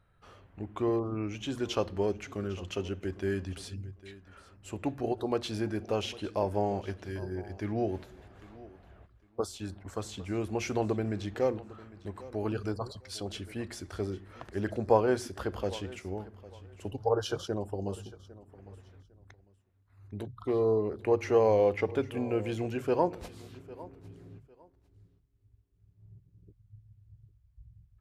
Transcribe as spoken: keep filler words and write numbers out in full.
Donc, euh, j'utilise les chatbots, tu connais, genre ChatGPT, DeepSeek. Surtout pour automatiser des tâches qui avant étaient, étaient lourdes, fasti- ou fastidieuses. Moi, je suis dans le domaine médical, donc pour lire des articles scientifiques, c'est très... Et les comparer, c'est très pratique, tu vois. Surtout pour aller chercher l'information. Donc, euh, toi, tu as, tu as peut-être une vision différente?